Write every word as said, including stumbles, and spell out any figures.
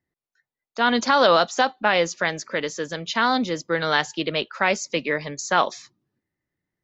Donatello, upset by his friend's criticism, challenges Brunelleschi to make Christ's figure himself.